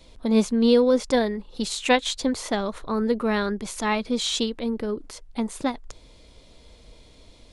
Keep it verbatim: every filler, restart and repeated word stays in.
When his meal was done, he stretched himself on the ground beside his sheep and goats and slept.